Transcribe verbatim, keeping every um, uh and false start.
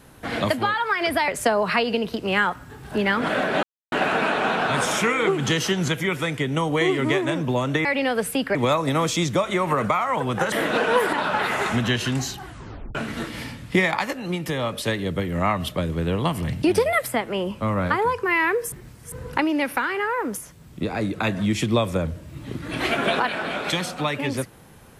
The bottom line is, I, so how are you going to keep me out, you know? That's true, magicians. If you're thinking, no way, you're getting in, Blondie. I already know the secret. Well, you know, she's got you over a barrel with this. Magicians. Yeah, I didn't mean to upset you about your arms, by the way. They're lovely. You didn't upset me. All right. I like my arms. I mean, they're fine arms. Yeah, I, I, you should love them. But just like as if...